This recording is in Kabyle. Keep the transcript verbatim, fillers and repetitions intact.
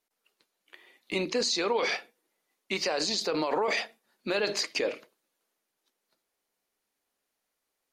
Init-as iruḥ, i teɛzizt amerruḥ mi ara d-tekker.